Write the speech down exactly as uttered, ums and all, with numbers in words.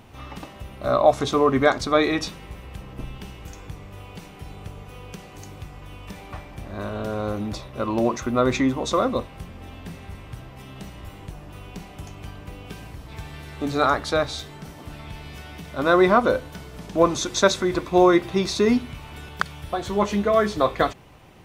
Uh, office will already be activated. And it'll launch with no issues whatsoever. Internet access. And there we have it. One successfully deployed P C. Thanks for watching, guys, and I'll catch you.